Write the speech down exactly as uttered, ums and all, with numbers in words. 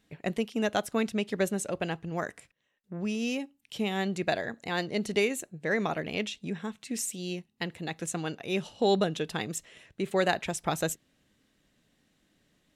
and thinking that that's going to make your business open up and work. We can do better. And in today's very modern age, you have to see and connect with someone a whole bunch of times before that trust process